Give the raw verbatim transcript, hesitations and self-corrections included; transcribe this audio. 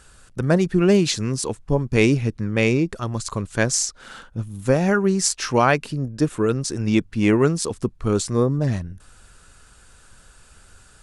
The manipulations of Pompey had made, I must confess, a very striking difference in the appearance of the personal man.